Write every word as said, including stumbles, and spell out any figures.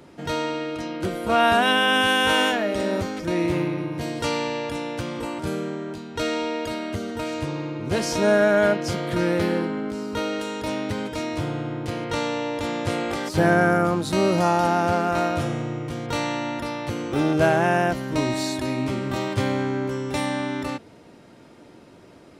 the fireplace. Listen to Chris. Times were hard, but life was sweet.